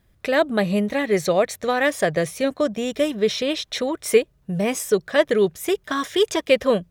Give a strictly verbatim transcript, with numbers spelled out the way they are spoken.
Club Mahindra resorts द्वारा सदस्यों को दी गई विशेष छूट से मैं सुखद रूप से काफी चकित हूँ।